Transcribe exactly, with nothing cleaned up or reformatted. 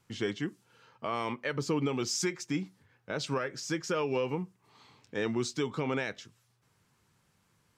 Appreciate you. Um, episode number sixty. That's right, six oh of them. And we're still coming at you.